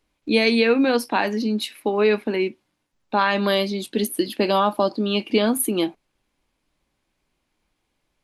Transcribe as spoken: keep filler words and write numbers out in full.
E aí eu e meus pais, a gente foi, eu falei, pai, mãe, a gente precisa de pegar uma foto minha criancinha.